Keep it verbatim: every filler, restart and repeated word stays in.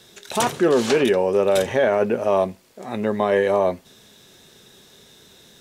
popular video that I had uh, under my uh,